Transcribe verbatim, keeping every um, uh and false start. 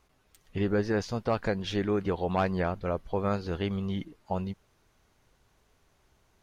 Il est basé à Sant'Arcangelo di Romagna dans la province de Rimini en Italie.